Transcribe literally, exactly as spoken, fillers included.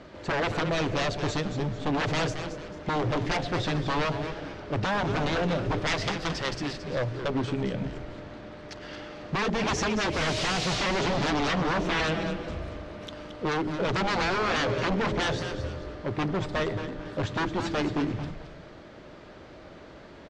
til over femoghalvfjerds procent nu, så vi er faktisk på halvfjerds procent bedre. Og det er imponerende, det er faktisk helt fantastisk og revolutionerende. Men det kan se, at der er klar, så står der sådan på en lang måde foran. Og den er lavet af genbrugsplast og genbrugstræ og støbte tre D.